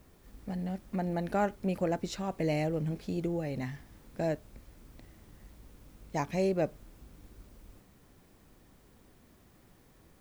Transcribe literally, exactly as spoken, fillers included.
มันมันมันก็มีคนรับผิดชอบไปแล้วรวมทั้งพี่ด้วยนะก็อยากให้แบบ